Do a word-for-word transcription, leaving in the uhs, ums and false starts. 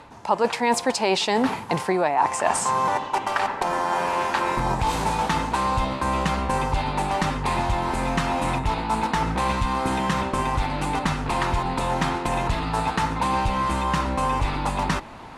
public transportation, and freeway access.